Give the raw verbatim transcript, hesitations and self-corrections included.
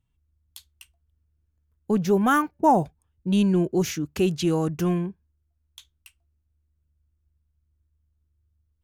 Òjò máa ń pọ̀ nínú oṣù keje ọdún.